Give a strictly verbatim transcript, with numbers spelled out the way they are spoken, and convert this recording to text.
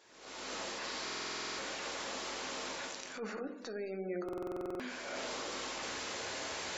Вот твои мне глаза.